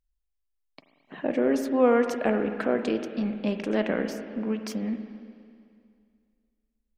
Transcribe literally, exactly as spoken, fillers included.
Heather's words are recorded in eight letters, written